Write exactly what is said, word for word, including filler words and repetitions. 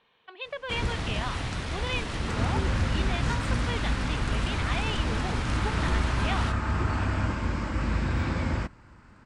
그럼 힌트풀이 해볼게요. 오늘의 주인공 이내성 촛불잔치 웹인 아이이오로 두곡 나왔는데요.